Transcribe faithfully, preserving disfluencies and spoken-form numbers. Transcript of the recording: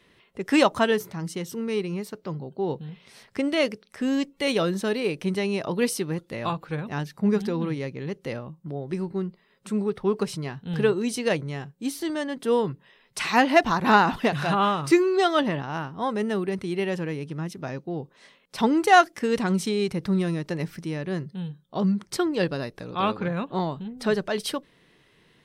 그 역할을 당시에 숭메이링이 했었던 거고 음. 근데 그때 연설이 굉장히 어그레시브 했대요. 아 그래요? 아주 공격적으로 음. 이야기를 했대요. 뭐 미국은 중국을 도울 것이냐 음. 그런 의지가 있냐 있으면은 좀 잘 해봐라 약간 아. 증명을 해라. 어 맨날 우리한테 이래라 저래라 얘기만 하지 말고 정작 그 당시 대통령이었던 에프디알은 음. 엄청 열받아 있다고 그러더라고요. 아 그래요? 어 음. 저 여자 빨리 치워